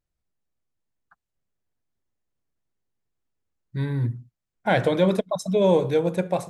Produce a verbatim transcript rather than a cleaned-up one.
Hum. Ah, então devo ter passado, devo ter passado